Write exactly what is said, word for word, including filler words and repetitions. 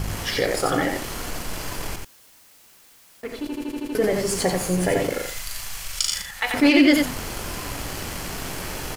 strips on it. And it just checks inside here. I created this